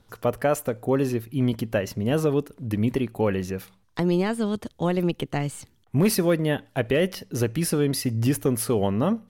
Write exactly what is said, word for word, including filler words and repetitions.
подкаста «Колезев и Микитась». Меня зовут Дмитрий Колезев. А меня зовут Оля Микитась. Мы сегодня опять записываемся дистанционно.